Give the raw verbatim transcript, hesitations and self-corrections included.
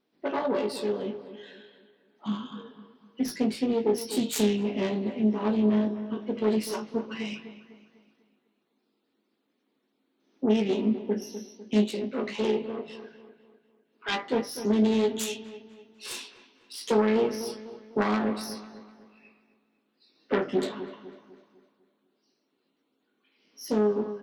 but always really, uh, just continue this teaching and embodiment of the Bodhisattva way. Weaving this ancient brocade of practice, lineage, stories, lives, birth and death. So